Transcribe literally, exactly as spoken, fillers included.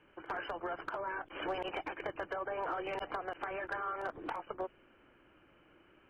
Partial roof collapse. We need to exit the building. All units on the fire ground. Possible.